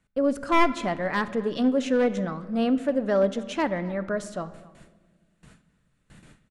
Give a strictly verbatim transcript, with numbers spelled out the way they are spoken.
It was called Cheddar after the English original, named for the village of Cheddar near Bristol.